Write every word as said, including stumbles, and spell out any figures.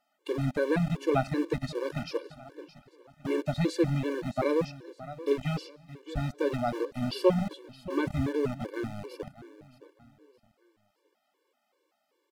que interven mucho la gente que se deja solos. Mientras hay seis millones de parados, ellos se están llevando en soles más dinero de lo que realmente son.